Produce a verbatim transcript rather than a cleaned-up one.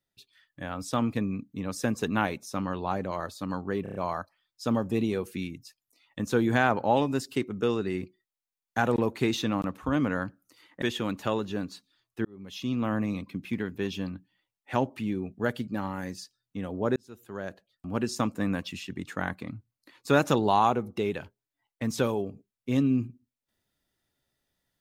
Uh, some can, you know, sense at night. Some are LiDAR. Some are radar. Some are video feeds. And so you have all of this capability at a location on a perimeter. Artificial intelligence through machine learning and computer vision help you recognize, you know, what is a threat, what is something that you should be tracking. So that's a lot of data. And so in